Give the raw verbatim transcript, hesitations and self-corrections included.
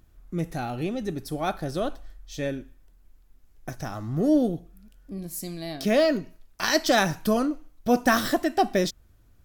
מתארים את זה בצורה כזאת של אתה אמור נשים לב. כן, עד שהאתון פותחת את הפה